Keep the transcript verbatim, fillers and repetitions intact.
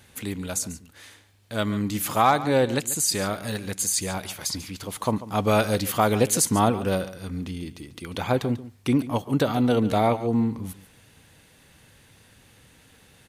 leben lassen. Ähm, die Frage letztes Jahr, äh, letztes Jahr, ich weiß nicht, wie ich drauf komme, aber äh, die Frage letztes Mal oder ähm, die, die, die Unterhaltung ging auch unter anderem darum,